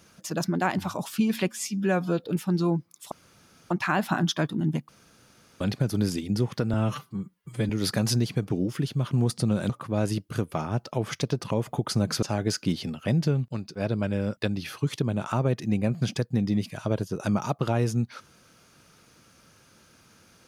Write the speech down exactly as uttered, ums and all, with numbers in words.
Dass man da einfach auch viel flexibler wird und von so Frontalveranstaltungen weg. Manchmal so eine Sehnsucht danach, wenn du das Ganze nicht mehr beruflich machen musst, sondern einfach quasi privat auf Städte drauf guckst und sagst, Tages gehe ich in Rente und werde meine dann die Früchte meiner Arbeit in den ganzen Städten, in denen ich gearbeitet habe, einmal abreisen.